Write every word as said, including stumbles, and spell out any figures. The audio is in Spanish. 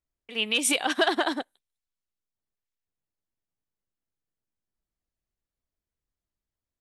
El inicio.